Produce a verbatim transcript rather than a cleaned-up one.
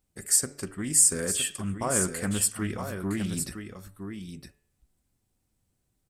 Accepted research Accepted on research biochemistry, on of, biochemistry greed. of greed.